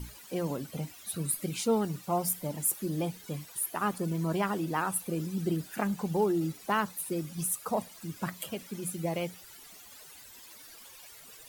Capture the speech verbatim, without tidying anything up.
e oltre, su striscioni, poster, spillette, statue, memoriali, lastre, libri, francobolli, tazze, biscotti, pacchetti di sigarette.